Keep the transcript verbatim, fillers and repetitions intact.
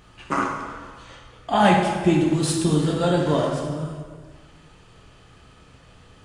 Ai, que peido gostoso, agora gosto.